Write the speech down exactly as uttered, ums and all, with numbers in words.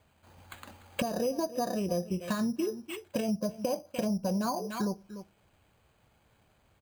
Carrer de Carreres i Santi, trenta-set trenta-nou, Luc.